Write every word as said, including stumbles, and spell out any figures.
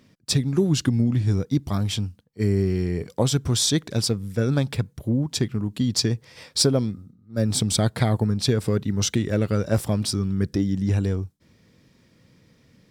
teknologiske muligheder i branchen, øh, også på sigt, altså hvad man kan bruge teknologi til, selvom man som sagt kan argumentere for, at I måske allerede er fremtiden med det, I lige har lavet?